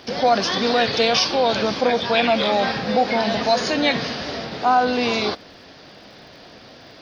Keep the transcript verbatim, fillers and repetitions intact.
korist. Bilo je teško od prvog poena do bukvalno do poslednjeg, ali